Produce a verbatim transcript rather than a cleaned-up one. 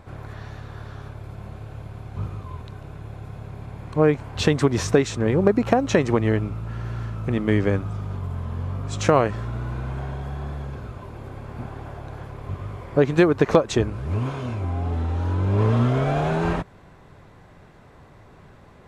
Why change when you're stationary? Or maybe you can change when you're in, when you move in. Let's try. Well, you can do it with the clutch in.